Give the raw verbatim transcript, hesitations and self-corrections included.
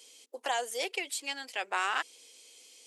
o prazer que eu tinha no trabalho